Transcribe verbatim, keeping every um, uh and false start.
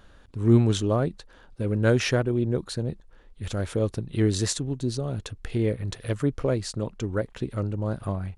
The room was light, there were no shadowy nooks in it, yet I felt an irresistible desire to peer into every place not directly under my eye.